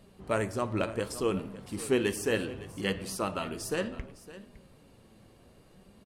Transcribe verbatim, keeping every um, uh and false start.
Par exemple, la personne qui fait le sel, il y a du sang dans le sel.